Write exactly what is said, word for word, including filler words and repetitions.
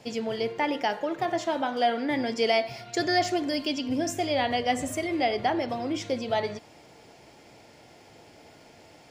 KG মূল্যের তালিকা। কলকাতা সহ বাংলার অন্যান্য জেলায় চোদ্দ দশমিক দুই কেজি গৃহস্থলী রান্নার গ্যাসের সিলিন্ডারের দাম এবং উনিশ কেজি বাণিজ্যিক